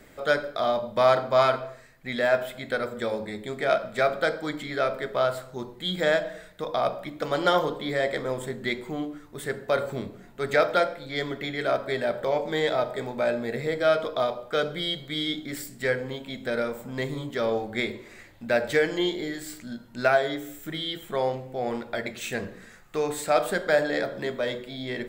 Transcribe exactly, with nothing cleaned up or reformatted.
तक आप बार बार रिलैप्स की तरफ जाओगे, क्योंकि जब तक कोई चीज़ आपके पास होती है तो आपकी तमन्ना होती है कि मैं उसे देखूं, उसे परखूं। तो जब तक ये मटेरियल आपके लैपटॉप में, आपके मोबाइल में रहेगा तो आप कभी भी इस जर्नी की तरफ नहीं जाओगे। The journey is life free from porn addiction. तो सबसे पहले अपने भाई की ये